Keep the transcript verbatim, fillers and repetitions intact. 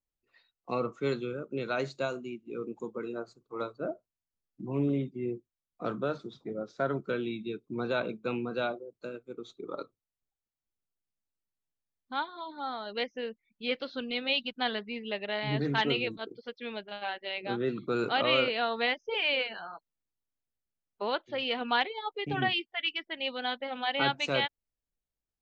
और फिर जो है अपने राइस डाल दीजिए, उनको बढ़िया से थोड़ा सा भून लीजिए। और बस उसके बाद सर्व कर लीजिए, मजा एकदम मजा आ जाता है फिर उसके बाद। हाँ हाँ हाँ, वैसे ये तो सुनने में ही कितना लजीज लग रहा है, खाने बिल्कुल के बाद बिल्कुल। तो सच में मजा आ जाएगा। बिल्कुल और अरे अ, वैसे अ, बहुत सही है। हमारे यहाँ पे थोड़ा इस तरीके से नहीं बनाते। हमारे यहाँ पे अच्छा। क्या है,